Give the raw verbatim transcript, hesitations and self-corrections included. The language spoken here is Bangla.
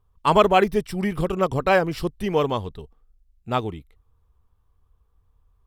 আমার বাড়িতে চুরির ঘটনা ঘটায় আমি সত্যিই মর্মাহত। নাগরিক